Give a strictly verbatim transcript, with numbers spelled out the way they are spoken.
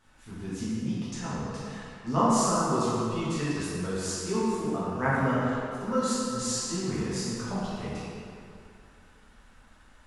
For his unique talent, Larsan was reputed as the most skillful unraveller of the most mysterious and complicated